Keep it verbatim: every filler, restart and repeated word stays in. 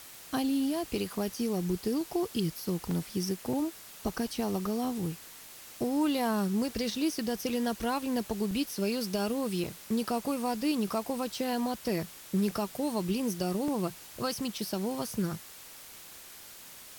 Алия перехватила бутылку и, цокнув языком, покачала головой. «Уля, мы пришли сюда целенаправленно погубить свое здоровье. Никакой воды, никакого чая мате, никакого, блин, здорового восьмичасового сна».